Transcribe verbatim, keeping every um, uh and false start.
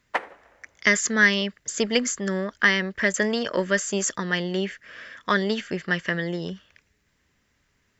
as my siblings know, I am presently overseas on my leave on leave with my family